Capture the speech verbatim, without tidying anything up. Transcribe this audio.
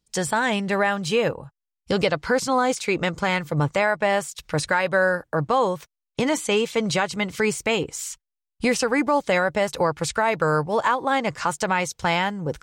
designed around you. You'll get a personalized treatment plan from a therapist, prescriber, or both in a safe and judgment-free space. Your Cerebral therapist or prescriber will outline a customized plan with